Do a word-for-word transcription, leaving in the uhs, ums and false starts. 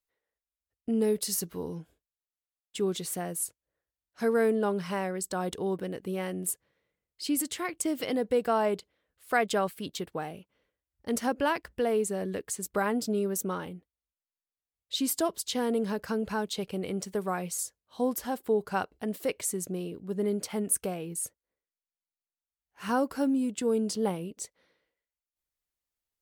Noticeable, Georgia says. Her own long hair is dyed auburn at the ends. She's attractive in a big-eyed, fragile-featured way, and her black blazer looks as brand new as mine. She stops churning her kung pao chicken into the rice, holds her fork up and fixes me with an intense gaze. How come you joined late?